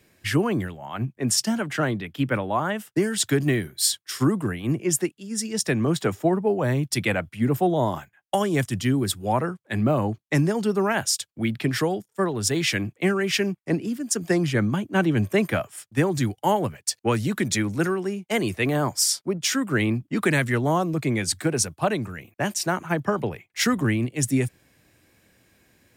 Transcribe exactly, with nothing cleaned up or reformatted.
enjoying your lawn instead of trying to keep it alive? There's good news. TruGreen is the easiest and most affordable way to get a beautiful lawn. All you have to do is water and mow, and they'll do the rest. Weed control, fertilization, aeration, and even some things you might not even think of. They'll do all of it, while you can do literally anything else. With TruGreen, you can have your lawn looking as good as a putting green. That's not hyperbole. TruGreen is the